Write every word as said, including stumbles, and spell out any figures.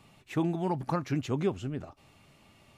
현금으로 북한을 준 적이 없습니다.